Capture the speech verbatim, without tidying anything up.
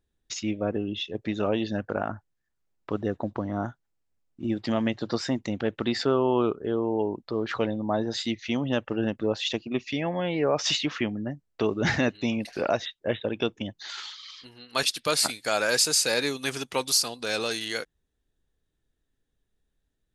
assisti vários episódios, né, pra poder acompanhar. E ultimamente eu tô sem tempo. Aí por isso eu, eu tô escolhendo mais assistir filmes, né? Por exemplo, eu assisti aquele filme e eu assisti o filme, né? Todo. Uhum, Tem a, a história que eu tinha. uhum. Mas, tipo assim, cara, essa série, o nível de produção dela e